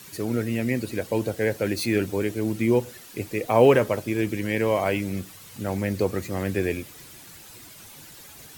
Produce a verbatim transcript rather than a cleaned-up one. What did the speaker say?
según los lineamientos y las pautas que había establecido el Poder Ejecutivo, este, ahora a partir del primero hay un, un aumento aproximadamente del